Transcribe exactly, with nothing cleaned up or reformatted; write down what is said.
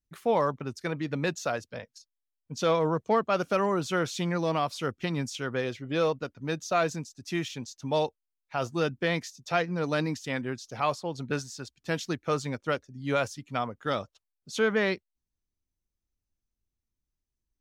Four, but it's going to be the mid-sized banks. And so a report by the Federal Reserve Senior Loan Officer Opinion Survey has revealed that the mid-sized institutions' tumult has led banks to tighten their lending standards to households and businesses, potentially posing a threat to the U S economic growth. The survey